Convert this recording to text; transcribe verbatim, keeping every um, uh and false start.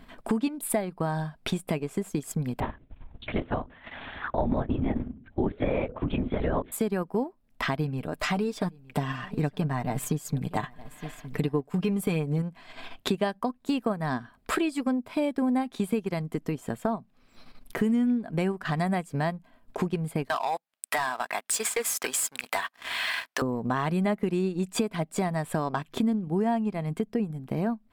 구김살과 비슷하게 쓸 수 있습니다. 그래서 어머니는 옷에 구김살을 없애려고 다리미로 다리셨다 이렇게 말할 수 있습니다. 그리고 구김새에는 기가 꺾이거나 풀이 죽은 태도나 기색이라는 뜻도 있어서 그는 매우 가난하지만 구김새가 없다와 같이 쓸 수도 있습니다. 또 말이나 글이 이치에 닿지 않아서 막히는 모양이라는 뜻도 있는데요.